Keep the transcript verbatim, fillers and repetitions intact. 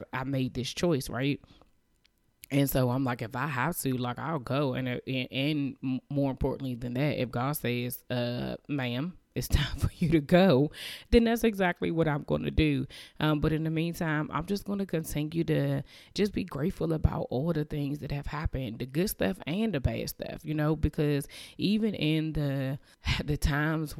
I made this choice, right? And so I'm like, if I have to, like, I'll go. And, and and more importantly than that, if God says, uh, ma'am, it's time for you to go, then that's exactly what I'm going to do. Um, but in the meantime, I'm just going to continue to just be grateful about all the things that have happened, the good stuff and the bad stuff, you know, because even in the the times